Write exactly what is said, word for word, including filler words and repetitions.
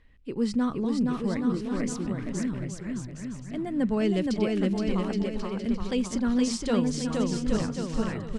It was not it was long before it was Christmas. And then the boy lifted it, lifted it, and placed it on a stove, stove, put out, put out.